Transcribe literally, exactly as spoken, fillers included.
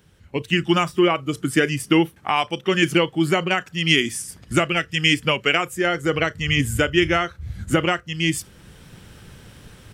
od kilkunastu lat do specjalistów, a pod koniec roku zabraknie miejsc. Zabraknie miejsc na operacjach, zabraknie miejsc w zabiegach, zabraknie miejsc